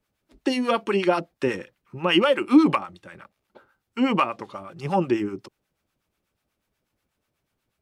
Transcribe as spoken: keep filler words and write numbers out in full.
っていうアプリがあって、まあ、いわゆる Uber みたいな。Uber とか日本でいうと